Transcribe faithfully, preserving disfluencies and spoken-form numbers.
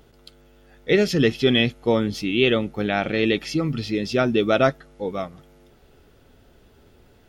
Estas elecciones coincidieron con la reelección presidencial de Barack Obama.